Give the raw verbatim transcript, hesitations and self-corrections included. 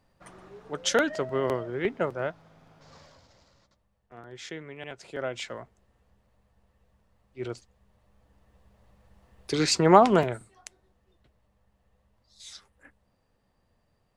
Вот что это было? Видел, да? А, еще и меня не отхерачило. Ирод. Ты же снимал, наверное?